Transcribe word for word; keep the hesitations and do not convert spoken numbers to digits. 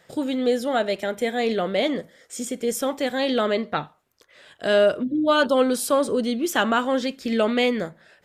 trouve une maison avec un terrain, il l'emmène. Si c'était sans terrain, il l'emmène pas. Euh, moi, dans le sens, au début, ça m'arrangeait qu'il l'emmène